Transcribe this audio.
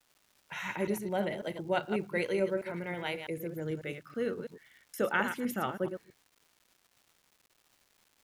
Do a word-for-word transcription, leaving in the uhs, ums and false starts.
I just love it. Like, what we've greatly overcome in our life is a really big clue. So ask yourself, like,